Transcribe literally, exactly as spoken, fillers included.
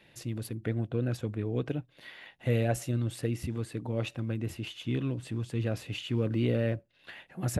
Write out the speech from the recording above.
Sim, você me perguntou, né, sobre outra. É, assim, eu não sei se você gosta também desse estilo, se você já assistiu ali, é, é uma